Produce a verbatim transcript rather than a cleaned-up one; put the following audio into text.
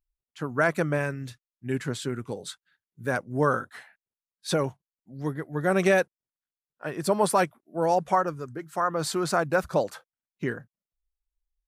to recommend nutraceuticals that work. So we're, we're going to get, it's almost like we're all part of the big pharma suicide death cult here.